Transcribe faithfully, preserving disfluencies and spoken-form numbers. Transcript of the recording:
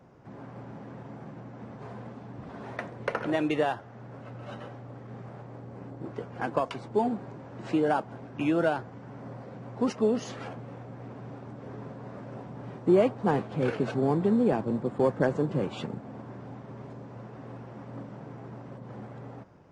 And then with a, with a coffee spoon, fill up your uh, couscous. The eggplant cake is warmed in the oven before presentation.